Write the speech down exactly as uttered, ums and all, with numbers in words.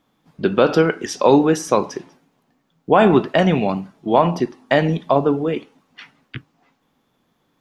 The butter is always salted. Why would anyone want it any other way?